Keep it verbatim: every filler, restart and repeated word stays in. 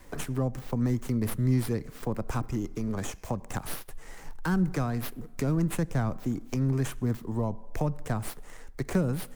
to Rob for making this music for the Pappy English podcast. And guys, go and check out the English with Rob podcast, because